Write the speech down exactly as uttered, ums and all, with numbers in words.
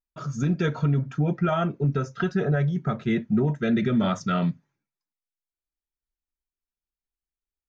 Sind der Konjunkturplan und das dritte Energiepaket notwendige Maßnahmen.